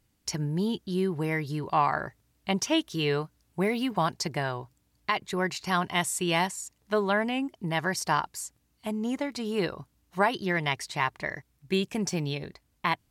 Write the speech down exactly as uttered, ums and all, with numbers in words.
to meet you where you are and take you where you want to go. At Georgetown S C S, the learning never stops, and neither do you. Write your next chapter. Be continued at